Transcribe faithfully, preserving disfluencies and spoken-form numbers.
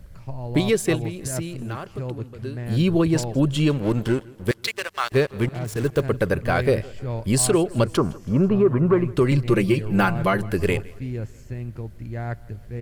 B S L V C நாற்பத்தி ஒன்பது இ ஓ S பூஜ்ஜியம் ஒன்று வெற்றிகரமாக விண்ணில் செலுத்தப்பட்டதற்காக இஸ்ரோ மற்றும் இந்திய விண்வெளி தொழில்துறையை நான் வாழ்த்துகிறேன்.